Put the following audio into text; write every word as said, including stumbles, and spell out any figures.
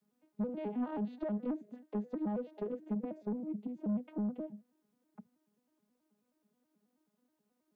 Wenn der Herr Anstand ist, desto leichter ist die Messung mit dieser Methode.